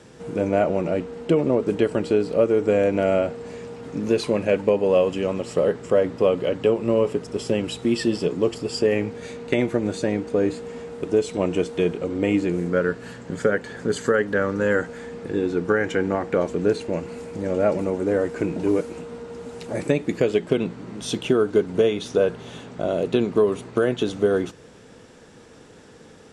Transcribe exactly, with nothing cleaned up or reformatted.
than that one. I don't know what the difference is other than uh, this one had bubble algae on the frag plug. I don't know if it's the same species, it looks the same, came from the same place, but this one just did amazingly better. In fact, this frag down there is a branch I knocked off of this one. You know, that one over there I couldn't do it. I think because it couldn't secure a good base that uh, it didn't grow branches very